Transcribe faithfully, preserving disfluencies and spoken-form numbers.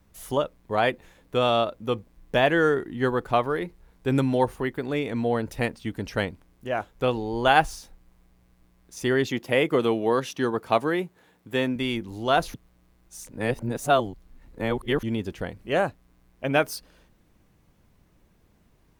flip, right? The the better your recovery, then the more frequently and more intense you can train. Yeah. The less serious you take or the worse your recovery, then the less you need to train. Yeah. And that's